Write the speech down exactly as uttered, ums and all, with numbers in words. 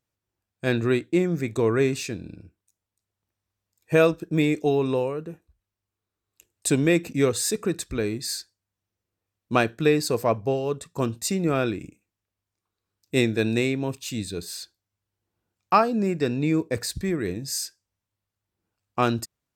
and reinvigoration. Help me, O Lord, to make your secret place my place of abode continually. In the name of Jesus, I need a new experience and